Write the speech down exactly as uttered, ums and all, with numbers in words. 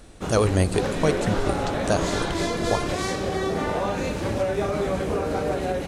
That would make it quite complete. That would. Quite.